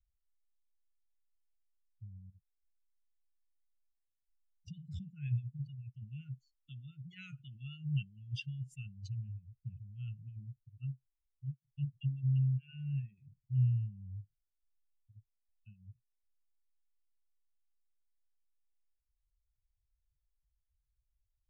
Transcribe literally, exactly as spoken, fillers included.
อืม เข้า เข้าใจครับ เข้าใจ แต่ว่า แต่ว่ายาก แต่ว่าเหมือนเราชอบฟัง ใช่ไหมครับ? หมายถึงว่าเรารู้สึกว่า เฮ้ย มัน อารมณ์มันได้ อืม อือ